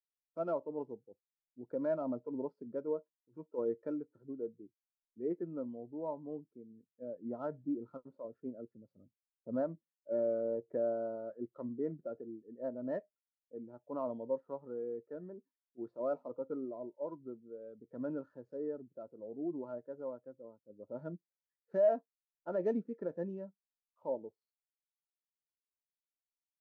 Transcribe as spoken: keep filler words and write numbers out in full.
فانا يعتبر ظبطت، وكمان عملت له دراسه الجدوى وشفت هو هيتكلف في حدود قد ايه. لقيت ان الموضوع ممكن آه، يعدي ال خمسة وعشرين ألف مثلا. تمام. آه كالكامبين بتاعت ال- الاعلانات اللي هتكون على مدار شهر آه، كامل، وسواء الحركات اللي على الارض ب- بكمان الخسائر بتاعت العروض، وهكذا وهكذا وهكذا. فاهم؟ فانا جالي فكره تانية خالص.